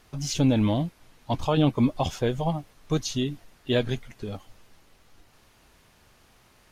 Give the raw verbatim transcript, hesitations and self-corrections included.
traditionnellement en travaillant comme orfèvre, potier et agriculteur.